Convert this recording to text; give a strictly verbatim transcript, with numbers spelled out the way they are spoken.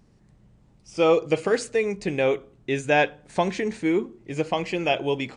So the first thing to note is that function foo is a function that will be